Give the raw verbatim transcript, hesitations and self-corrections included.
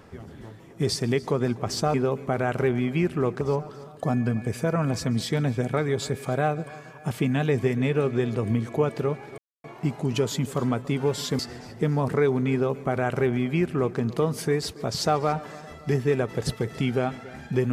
Es el eco del pasado para revivir lo que quedó cuando empezaron las emisiones de Radio Sefarad a finales de enero del dos mil cuatro y cuyos informativos hemos reunido para revivir lo que entonces pasaba desde la perspectiva de